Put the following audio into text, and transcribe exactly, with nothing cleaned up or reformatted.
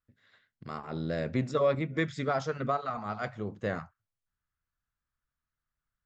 مع البيتزا، واجيب بيبسي بقى عشان نبلع مع الاكل وبتاع.